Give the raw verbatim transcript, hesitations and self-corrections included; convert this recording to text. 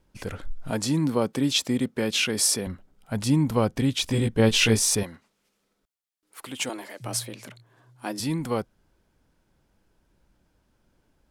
один, два, три, четыре, пять, шесть, семь. один, два, три, четыре, пять, шесть, семь. Включенный хай-пас фильтр. один, два,